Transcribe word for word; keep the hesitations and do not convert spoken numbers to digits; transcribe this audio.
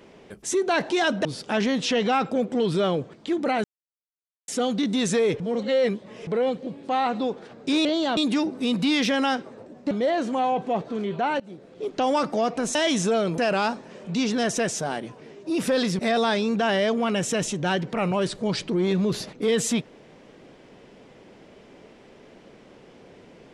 Se daqui a dez a gente chegar à conclusão que o Brasil são de dizer moreno, branco, pardo e índio, indígena, tem a mesma oportunidade, então a cota seis anos será desnecessária. Infelizmente, ela ainda é uma necessidade para nós construirmos esse